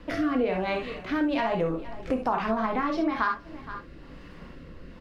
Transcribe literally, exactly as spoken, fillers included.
ค่ะเดี๋ยวยังไงถ้ามีอะไรเดี๋ยวติดต่อทางไลน์ได้ใช่ไหมคะ